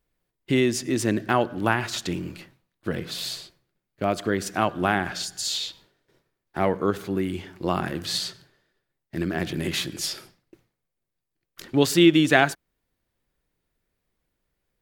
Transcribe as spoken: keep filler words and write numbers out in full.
His is an outlasting grace. God's grace outlasts our earthly lives and imaginations. We'll see these aspects